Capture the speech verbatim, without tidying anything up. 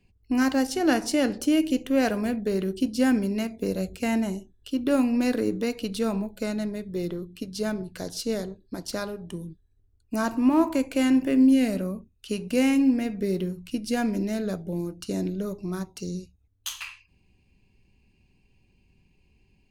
Ngat acel acel tye ki twero me bedo ki jamine pire kene ki dong me ribe ki jo mukene me bedo ki jami kacel macalo dul. Ngat mo keken pe myero ki geng me bedo ki jamine labongo tyen lok matir.